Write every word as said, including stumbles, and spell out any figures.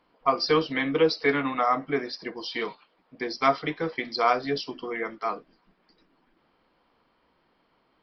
Els seus membres tenen una àmplia distribució, des d'Àfrica fins a Àsia Sud-oriental.